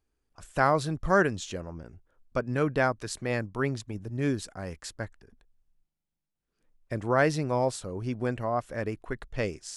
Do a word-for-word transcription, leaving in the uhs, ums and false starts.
A thousand pardons, gentlemen, but no doubt this man brings me the news I expected." And rising also, he went off at a quick pace,